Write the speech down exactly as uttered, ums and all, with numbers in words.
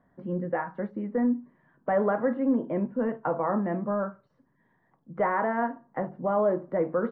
disaster season by leveraging the input of our members' data as well as diverse